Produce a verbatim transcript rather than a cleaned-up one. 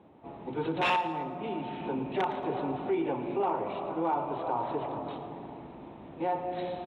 It was a time when peace and justice and freedom flourished throughout the star systems. Yet,